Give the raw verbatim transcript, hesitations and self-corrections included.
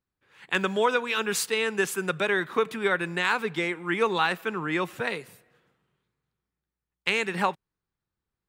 And the more that we understand this, then the better equipped we are to navigate real life and real faith. And it helps